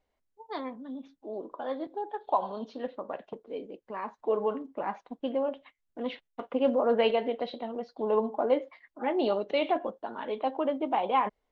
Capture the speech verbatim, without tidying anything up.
হ্যাঁ, মানে স্কুল কলেজে তো ওটা কমন ছিল সবার ক্ষেত্রে, যে ক্লাস করবো না, ক্লাস ফাঁকি দেওয়ার মানে সব থেকে বড় জায়গা যেটা সেটা হলো স্কুল এবং কলেজ। আমরা নিয়মিত এটা করতাম, আর এটা করে যে বাইরে